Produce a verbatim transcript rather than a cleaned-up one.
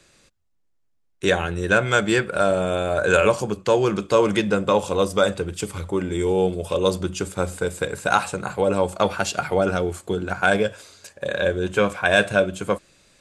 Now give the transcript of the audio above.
يعني لما بيبقى العلاقة بتطول بتطول جدا بقى، وخلاص بقى انت بتشوفها كل يوم، وخلاص بتشوفها في, في, في احسن احوالها وفي اوحش احوالها وفي كل حاجة. آه، بتشوفها في حياتها، بتشوفها